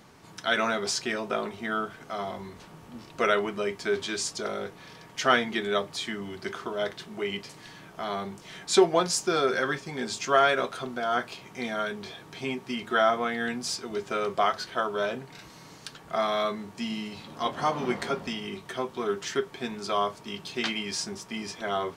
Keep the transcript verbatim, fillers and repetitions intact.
I don't have a scale down here, um, but I would like to just uh, try and get it up to the correct weight. Um, so once the everything is dried, I'll come back and paint the grav irons with a boxcar red. Um, the I'll probably cut the coupler trip pins off the Cadies, since these have